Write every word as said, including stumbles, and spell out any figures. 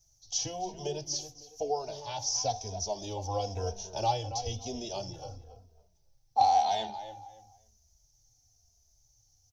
Two minutes, four and a half seconds on the over-under, and I am taking the under. I, I am...